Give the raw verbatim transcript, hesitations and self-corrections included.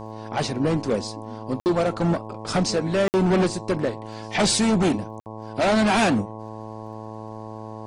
عشرة ملايين تواز، وانتم راكم خمسة ملايين ولا ستة ملايين. حسوا بينا رانا نعانوا.